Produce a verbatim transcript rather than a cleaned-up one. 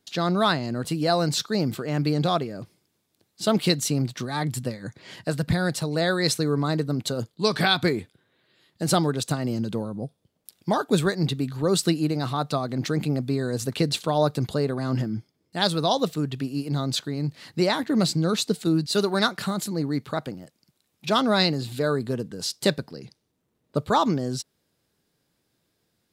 John Ryan or to yell and scream for ambient audio. Some kids seemed dragged there, as the parents hilariously reminded them to look happy, and some were just tiny and adorable. Mark was written to be grossly eating a hot dog and drinking a beer as the kids frolicked and played around him. As with all the food to be eaten on screen, the actor must nurse the food so that we're not constantly re-prepping it. John Ryan is very good at this, typically. The problem is,